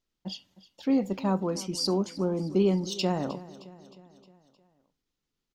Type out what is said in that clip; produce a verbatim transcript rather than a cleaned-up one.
Three of the cowboys he sought were in Behan's jail.